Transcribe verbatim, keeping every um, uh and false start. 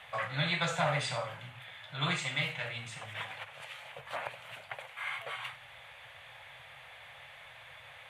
Non gli bastava i soldi, lui si mette ad insegnare.